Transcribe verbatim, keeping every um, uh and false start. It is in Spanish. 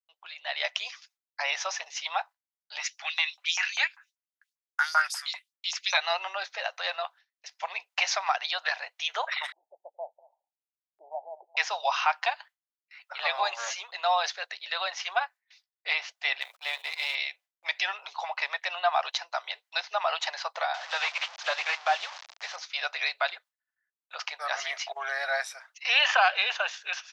culinaria aquí. A esos encima les ponen birria. Ah, sí. Y, y espera, no, no, no, espera, todavía no. Les ponen queso amarillo derretido. Queso Oaxaca. Y oh, luego encima, no, espérate, y luego encima, este, le, le, le eh, metieron, como que meten una Maruchan también. No es una Maruchan, es otra, la de Great, la de Great Value, esos fideos de Great Value. Los que no, así, sí. Culera esa. Esa, esa, esa, esa